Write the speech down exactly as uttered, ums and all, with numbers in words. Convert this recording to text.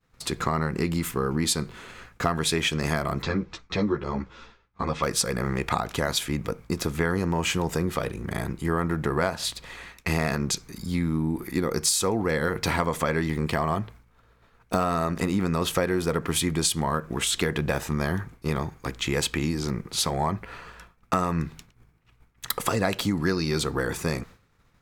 to Conor and Iggy for a recent conversation they had on Ten- Tengridome on the Fight Site M M A podcast feed, but it's a very emotional thing, fighting, man. You're under duress, and you, you know, it's so rare to have a fighter you can count on. Um, and even those fighters that are perceived as smart were scared to death in there, you know, like G S Ps and so on. Um, fight I Q really is a rare thing.